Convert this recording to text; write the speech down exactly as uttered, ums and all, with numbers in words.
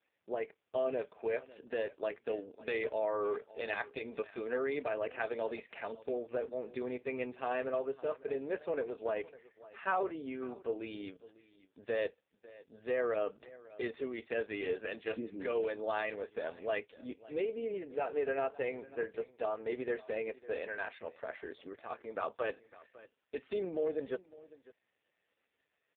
like unequipped that like the they are enacting buffoonery by like having all these councils that won't do anything in time and all this stuff. But in this one, it was like, how do you believe that Zerub is who he says he is and just go in line with them? Like, you, maybe not, they're not saying they're just dumb. Maybe they're saying it's the international pressures you were talking about. But it seemed more than just